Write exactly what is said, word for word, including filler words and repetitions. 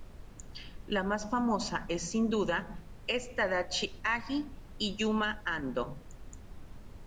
La más famosa es sin duda es Tadashi Agi y Yuma Ando.